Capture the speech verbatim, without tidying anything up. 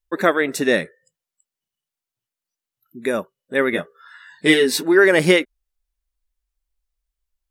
we're covering today. Go. There we go. Is we're going to hit